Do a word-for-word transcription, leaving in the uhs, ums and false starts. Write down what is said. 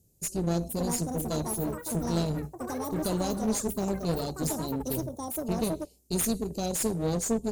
इसकी बात करें सफलता शुक्ला है तो कलवाद विश्व कहाँ के राजस्थान के, ठीक है। इसी प्रकार से वर्षों के